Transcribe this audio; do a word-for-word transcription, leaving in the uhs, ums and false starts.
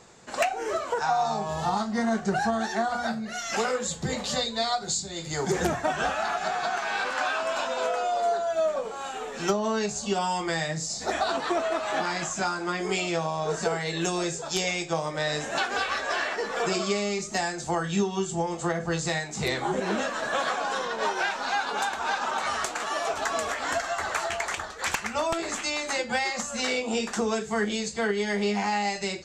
Oh, I'm going to defer. Aaron, where is Big J now to save you? Luis Gomez. My son, my mio. Sorry, Luis J. Gomez. The J stands for yous won't represent him. Luis did the best thing he could for his career. He had it.